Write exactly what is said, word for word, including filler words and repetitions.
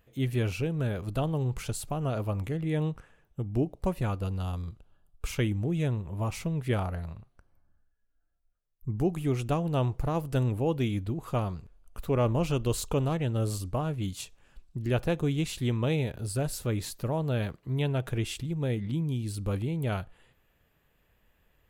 i wierzymy w daną przez Pana Ewangelię, Bóg powiada nam: przyjmuję waszą wiarę. Bóg już dał nam prawdę wody i ducha, która może doskonale nas zbawić, dlatego jeśli my ze swej strony nie nakreślimy linii zbawienia